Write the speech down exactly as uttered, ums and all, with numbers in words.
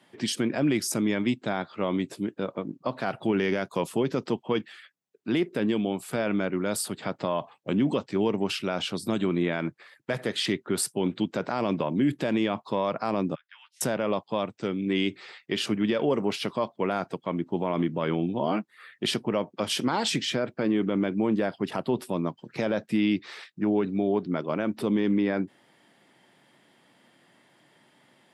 Itt is még emlékszem ilyen vitákra, amit akár kollégákkal folytatok, hogy lépten nyomon felmerül ez, hogy hát a, a nyugati orvoslás az nagyon ilyen betegségközpontú, tehát állandóan műteni akar, állandóan gyógyszerrel akar tömni, és hogy ugye orvos csak akkor látok, amikor valami bajom van, és akkor a, a másik serpenyőben meg mondják, hogy hát ott vannak a keleti gyógymód, meg a nem tudom én milyen.